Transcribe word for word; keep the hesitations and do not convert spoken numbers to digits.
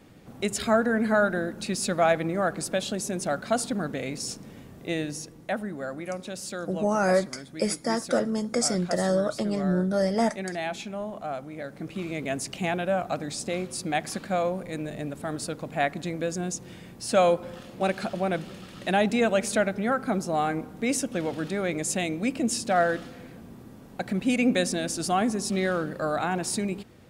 It's harder and harder to survive in New York, especially since our customer base is everywhere. We don't just serve local customers. We, está actualmente centrado en el mundo del arte. International, uh, we are competing against Canada, other states, Mexico in the in the pharmaceutical packaging business. So when a, when a, an idea like Startup New York comes along, basically what we're doing is saying we can start a competing business as long as it's near or, or on a SUNY.